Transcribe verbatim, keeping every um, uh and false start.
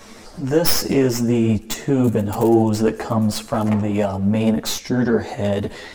This is the tube and hose that comes from the uh, main extruder head.